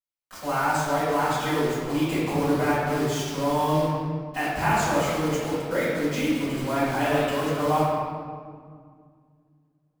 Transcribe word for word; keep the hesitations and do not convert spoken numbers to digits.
class, right? Last year was weak at quarterback, really strong at pass rusher, which looked great for the Chiefs, which is why I like Georgia a lot.